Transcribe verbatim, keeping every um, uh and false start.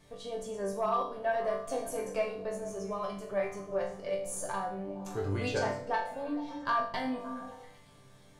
Opportunities as well. We know that Tencent's gaming business is well integrated with its um, with WeChat. WeChat platform, um, and